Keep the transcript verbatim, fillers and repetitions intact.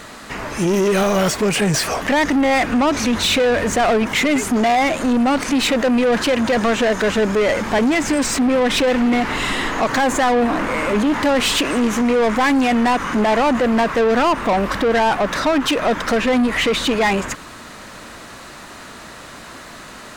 i o społeczeństwo. Pragnę modlić się za ojczyznę i modlić się do miłosierdzia Bożego, żeby Pan Jezus miłosierny okazał litość i zmiłowanie nad narodem, nad Europą, która odchodzi od korzeni chrześcijańskich.